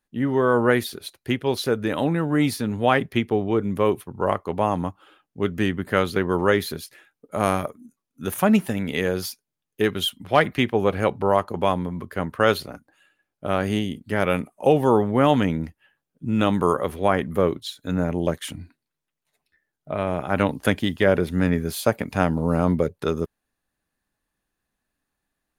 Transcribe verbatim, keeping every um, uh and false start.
you were a racist. People said the only reason white people wouldn't vote for Barack Obama would be because they were racist. Uh, the funny thing is, it was white people that helped Barack Obama become president. Uh, he got an overwhelming number of white votes in that election. Uh, I don't think he got as many the second time around, but uh, the